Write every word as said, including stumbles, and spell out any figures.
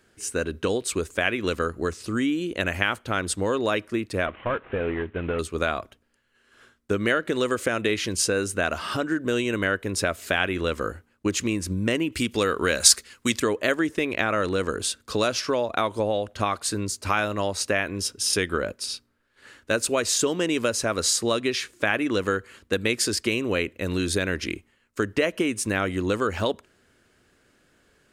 that adults with fatty liver were three and a half times more likely to have heart failure than those without. The American Liver Foundation says that one hundred million Americans have fatty liver, which means many people are at risk. We throw everything at our livers: cholesterol, alcohol, toxins, Tylenol, statins, cigarettes. That's why so many of us have a sluggish, fatty liver that makes us gain weight and lose energy. For decades now, your liver helped